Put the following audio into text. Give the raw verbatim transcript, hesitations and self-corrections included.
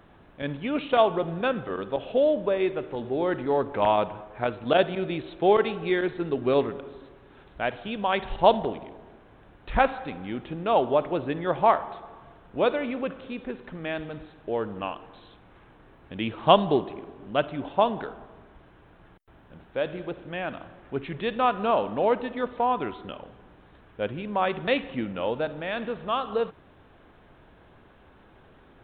And you shall remember the whole way that the Lord your God has led you these forty years in the wilderness, that he might humble you, testing you to know what was in your heart, whether you would keep his commandments or not. And he humbled you, and let you hunger, and fed you with manna, which you did not know, nor did your fathers know, that he might make you know that man does not live